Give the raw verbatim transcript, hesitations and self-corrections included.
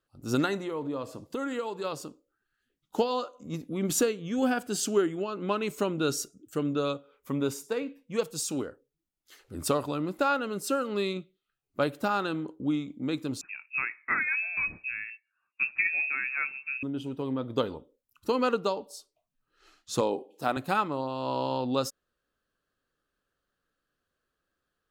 There's a ninety-year-old Yasam, thirty-year-old Yasam. Call. We say you have to swear. You want money from this, from the from the state. You have to swear. And certainly by Ktanim we make them. We're talking about Gedolim. We're talking about adults. So Tanakama less.